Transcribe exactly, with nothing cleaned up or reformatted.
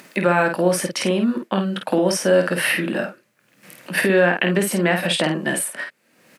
über große Themen und große Gefühle. Für ein bisschen mehr Verständnis.